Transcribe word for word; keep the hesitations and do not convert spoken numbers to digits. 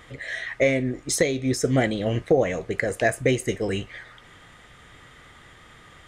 and save you some money on foil, because that's basically